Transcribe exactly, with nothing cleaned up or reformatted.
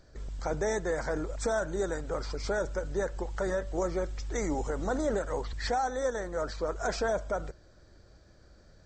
قديده هل صار ليلين دول شال تديك قيد وجدت ايوه مليلين او شال ليلين دول شال اشاف